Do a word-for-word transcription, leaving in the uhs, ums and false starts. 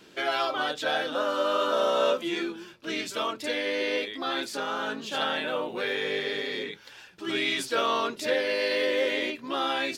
How much I love you. Please don't take my sunshine away. Please don't take my